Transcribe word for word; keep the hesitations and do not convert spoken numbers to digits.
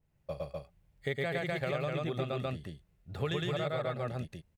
ଏକାଠି ଖେଳନ୍ତି ବୁଲନ୍ତି ଧୂଳି ଭରା ଗଢ଼ନ୍ତି।